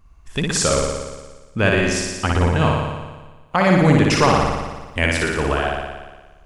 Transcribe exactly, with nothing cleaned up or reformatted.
Think so? That is, I don't know. I am going to try, answered the lad.